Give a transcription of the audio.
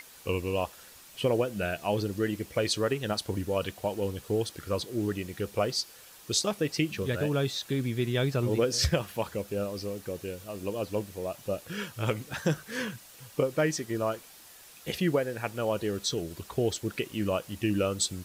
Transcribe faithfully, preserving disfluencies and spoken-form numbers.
blah, blah, blah, blah. So when I went there, I was in a really good place already, and that's probably why I did quite well in the course, because I was already in a good place. The stuff they teach on you there... You had all those Scooby videos. All those, oh, fuck off, yeah, that was, oh god, yeah, that was, that was long before that, but... Um, but basically, like, if you went and had no idea at all, the course would get you, like, you do learn some